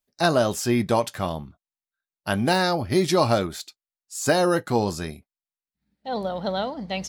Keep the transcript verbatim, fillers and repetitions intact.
L L C dot com. And now, here's your host, Sarah Causey. Hello, hello, and thanks